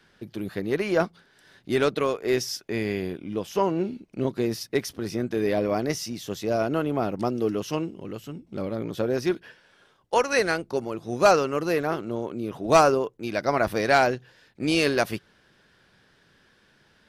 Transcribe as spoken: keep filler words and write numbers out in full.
electroingeniería, y el otro es eh, Lozón, ¿no? Que es expresidente de Albanesi Sociedad Anónima, Armando Lozón, o Lozón, la verdad que no sabría decir, ordenan, como el juzgado no ordena, no, ni el juzgado, ni la Cámara Federal, ni en la Fiscalía